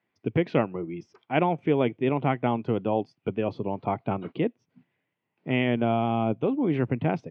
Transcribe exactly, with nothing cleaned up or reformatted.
the Pixar movies. I don't feel like they don't talk down to adults, but they also don't talk down to kids. And uh, those movies are fantastic.